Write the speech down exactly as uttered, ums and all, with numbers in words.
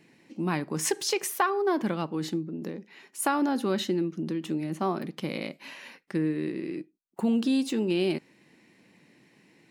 말고 습식 사우나 들어가 보신 분들, 사우나 좋아하시는 분들 중에서 이렇게 그 공기 중에